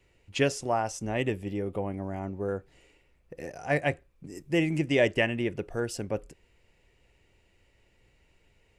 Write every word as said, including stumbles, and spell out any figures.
just last night a video going around where I, I they didn't give the identity of the person, but